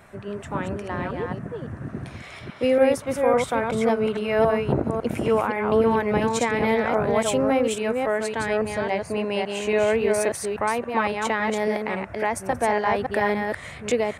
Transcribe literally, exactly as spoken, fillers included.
Enjoying live viewers. Before starting the video, if you are new on my channel or watching my video first time, so let me make sure you subscribe my channel and press the bell icon to get